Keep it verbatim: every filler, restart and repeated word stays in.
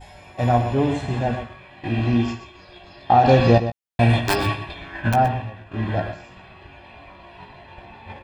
and of those he had released, other than none had relapsed.